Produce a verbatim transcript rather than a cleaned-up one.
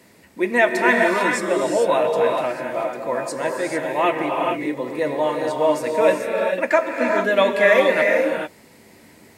We didn't have time to really spend a whole lot of time talking about the courts, and I figured a lot of people would be able to get along as well as they could. And a couple people did okay, and a